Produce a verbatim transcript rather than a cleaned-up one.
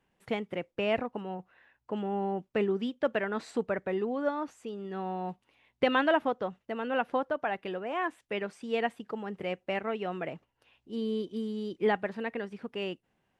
entre perro, como, como peludito, pero no súper peludo, sino... Te mando la foto, te mando la foto para que lo veas, pero sí era así como entre perro y hombre. Y, y la persona que nos dijo que